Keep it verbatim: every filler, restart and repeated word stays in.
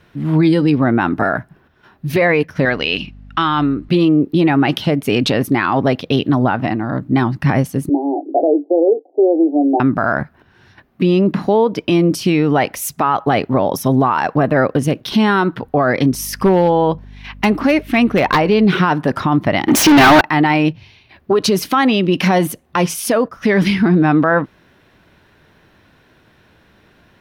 really remember very clearly, um, being, you know, my kids' ages now, like eight and eleven, or now Caius is not, but I very clearly remember being pulled into like spotlight roles a lot, whether it was at camp or in school. And quite frankly, I didn't have the confidence, you know, and I, which is funny because I so clearly remember